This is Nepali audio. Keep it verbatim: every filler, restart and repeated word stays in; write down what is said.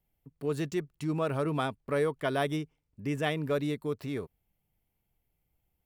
पोजिटिभ ट्युमरहरूमा प्रयोगका लागि डिजाइन गरिएको थियो।